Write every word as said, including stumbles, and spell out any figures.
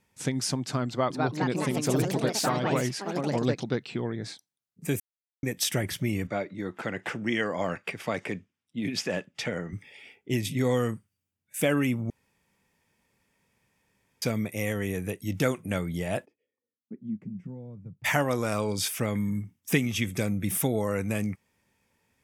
things sometimes about, about looking at things a little bit sideways or a little bit curious. The thing that strikes me about your kind of career arc, if I could use that term, is you're very some area that you don't know yet, but you can draw the parallels from things you've done before and then